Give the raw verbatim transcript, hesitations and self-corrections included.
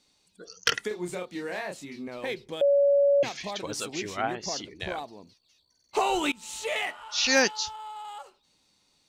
If it was up your ass, you'd know. Hey, bud. You're not part of the solution, you're part of the problem. Holy shit! Shit!